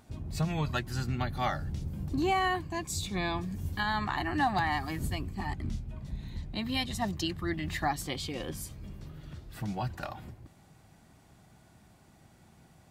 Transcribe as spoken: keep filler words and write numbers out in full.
Someone was like, this isn't my car. Yeah, that's true. Um, I don't know why I always think that. Maybe I just have deep-rooted trust issues. From what, though?